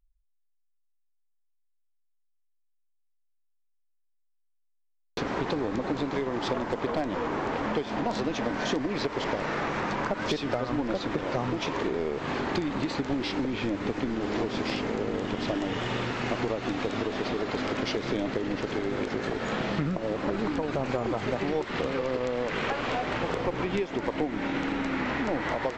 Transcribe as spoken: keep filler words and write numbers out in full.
Итого, мы концентрируемся на капитане. То есть у нас задача, все, мы их запускаем. Капитан, капитан. Значит, э, ты, если будешь уезжать, то ты мне просишь э, тот самый аккуратненько сбросить это путешествие, я пойму, что ты угу. э, поехал. Да, да, да, да. Вот, э, по приезду потом, ну, обо